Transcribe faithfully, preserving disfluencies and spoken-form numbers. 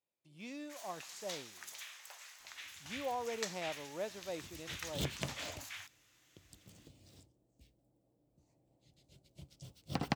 You are saved. You already have a reservation in place.